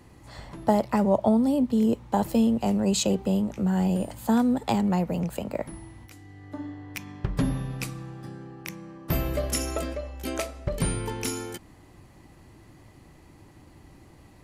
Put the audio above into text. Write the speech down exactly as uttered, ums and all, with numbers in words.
but I will only be buffing and reshaping my thumb and my ring finger.